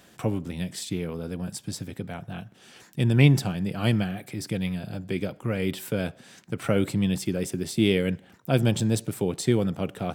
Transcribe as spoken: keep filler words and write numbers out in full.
probably next year, although they weren't specific about that. In the meantime, the iMac is getting a, a big upgrade for the Pro community later this year. And I've mentioned this before too on the podcast.